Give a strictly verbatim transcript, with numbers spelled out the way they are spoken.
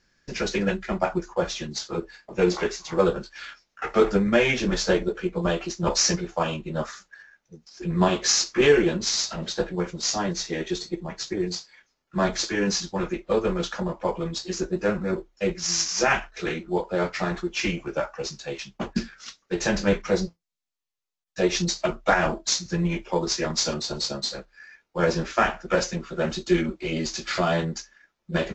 interesting, and then come back with questions for those bits that are relevant. But the major mistake that people make is not simplifying enough. In my experience, and I'm stepping away from the science here just to give my experience, my experience is one of the other most common problems is that they don't know exactly what they are trying to achieve with that presentation. They tend to make presentations about the new policy on so and so and so and so, whereas in fact the best thing for them to do is to try and make a